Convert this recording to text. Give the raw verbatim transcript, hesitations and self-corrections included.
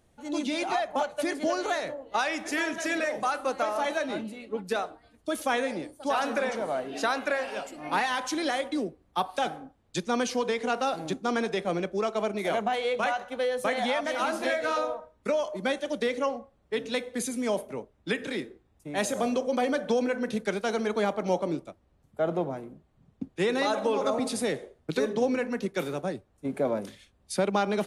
तो यही तो फिर बोल रहा है भाई चिल चिल एक बात बता, फायदा नहीं, रुक जा, कोई फायदा ही नहीं है, शांत रहे भाई, शांत रहे। आई एक्चुअली लाइक यू अब तक जितना मैं शो देख रहा था, जितना मैंने देखा, मैंने पूरा कवर नहीं किया भाई, एक बात की वजह से ये मैं ब्रो मैं तेरे को देख रहा हूँ, it like pieces me of bro, literally. ऐसे बंदों को भाई मैं दो मिनट में ठीक कर देता अगर मेरे को यहाँ पर मौका मिलता। कर दो भाई, दे नहीं बोल रहा पीछे से, मैं तो दो मिनट में ठीक कर देता भाई। ठीक है भाई, सर मारने का